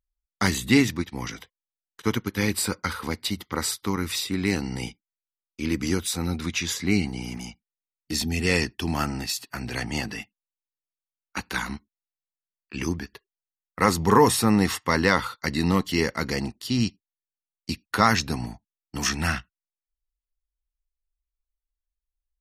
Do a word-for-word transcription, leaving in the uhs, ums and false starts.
А здесь, быть может, кто-то пытается охватить просторы Вселенной или бьется над вычислениями, измеряя туманность Андромеды. А там любят. Разбросаны в полях одинокие огоньки, и каждому нужна.